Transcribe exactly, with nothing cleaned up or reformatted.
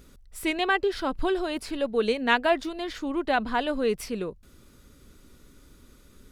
সিনেমাটি সফল হয়েছিল বলে নাগার্জুনের শুরুটা ভালো হয়েছিল।